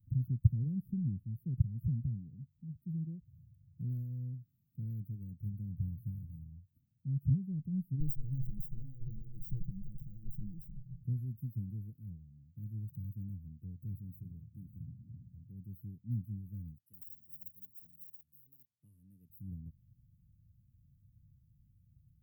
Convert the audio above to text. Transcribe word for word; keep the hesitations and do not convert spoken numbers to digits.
他是台湾轻旅行社团的创办人。那志胜哥 ，Hello， 各位这个听众朋友，大家好。呃，请问一下，当时为什么要想出那个那个社团叫台湾轻旅行？就是之前就是爱玩嘛，但是发现到很多各县市的地方，很多就是秘境就在你家旁边，但是你却没有看到，包含那个基隆的。